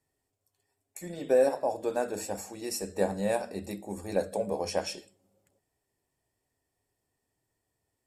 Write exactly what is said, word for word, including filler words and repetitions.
Cunibert ordonna de faire fouiller cette dernière et découvrit la tombe recherchée.